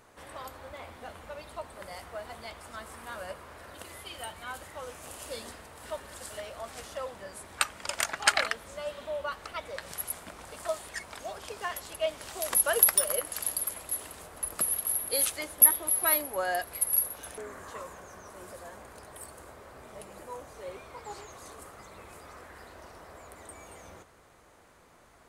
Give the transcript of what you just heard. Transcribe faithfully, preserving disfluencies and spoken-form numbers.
Part of the neck, that's the very top of the neck where her neck's nice and narrow. You can see that now the collar's sitting comfortably on her shoulders. The collar is the name of all that padding, because what she's actually going to pull the boat with is this metal framework. All the children can see her then. Maybe you can all see.